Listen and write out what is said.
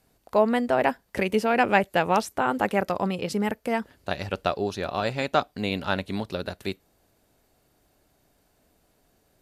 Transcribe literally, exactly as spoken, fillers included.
kommentoida, kritisoida, väittää vastaan tai kertoa omia esimerkkejä. Tai ehdottaa uusia aiheita, niin ainakin mut löytää Twitter.